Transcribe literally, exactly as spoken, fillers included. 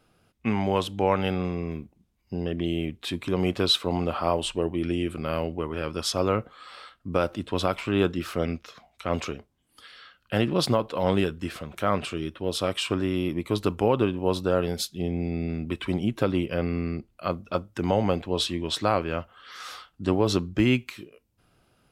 Mm, Was born in maybe two kilometers from the house where we live now, where we have the cellar, but it was actually a different country. And it was not only a different country, it was actually, because the border it was there in, in between Italy and at, at the moment was Yugoslavia, there was a big